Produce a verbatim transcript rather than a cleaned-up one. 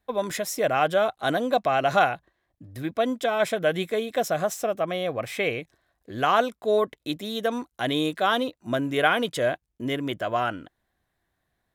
वंशस्य राजा अनङ्गपालः द्विपञ्चाशदधिकैकसहस्रतमे वर्षे लाल् कोट् इतीदम् अनेकानि मन्दिराणि च निर्मितवान्।